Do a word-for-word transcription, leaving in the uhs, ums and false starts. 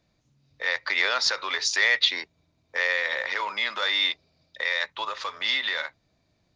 é, criança e adolescente, é, reunindo aí é, toda a família,